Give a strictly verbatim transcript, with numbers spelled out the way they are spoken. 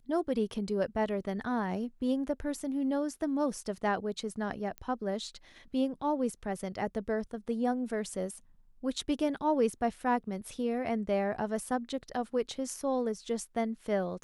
Nobody can do it better than I, being the person who knows the most of that which is not yet published, being always present at the birth of the young verses, which begin always by fragments here and there of a subject of which his soul is just then filled,